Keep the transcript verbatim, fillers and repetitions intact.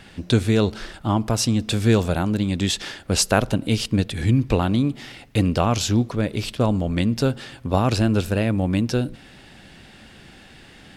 Te veel aanpassingen, te veel veranderingen. Dus we starten echt met hun planning en daar zoeken we echt wel momenten. Waar zijn er vrije momenten?